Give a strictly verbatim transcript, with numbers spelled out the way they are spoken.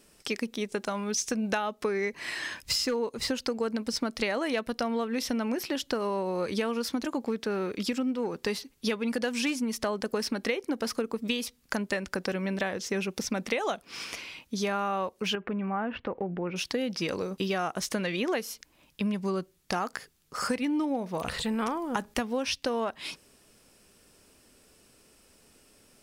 какие-то там стендапы, все, все что угодно посмотрела. Я потом ловлюсь на мысли, что я уже смотрю какую-то ерунду. То есть я бы никогда в жизни не стала такое смотреть, но поскольку весь контент, который мне нравится, я уже посмотрела, я уже понимаю, что, о боже, что я делаю? И я остановилась, и мне было так хреново. Хреново? От того, что...